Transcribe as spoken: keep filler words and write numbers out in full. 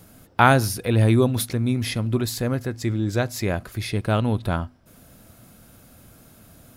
אז אלה היו המוסלמים שעמדו לסיים את הציביליזציה כפי שהכרנו אותה.